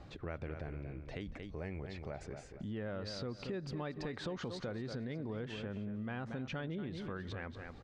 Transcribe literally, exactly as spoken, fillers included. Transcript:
rather than take language classes. Yeah, so kids might take social studies and English and math and Chinese, for example.